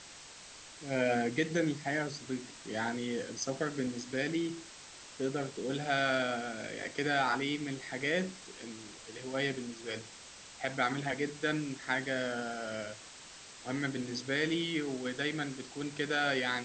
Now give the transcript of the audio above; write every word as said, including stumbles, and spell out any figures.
آه، جدا الحقيقة يا صديقي، يعني السفر بالنسبة لي تقدر تقولها يعني كده عليه من الحاجات ال- الهواية بالنسبة لي. بحب أعملها جدا، حاجة مهمة بالنسبة لي ودايما بتكون كده يعني.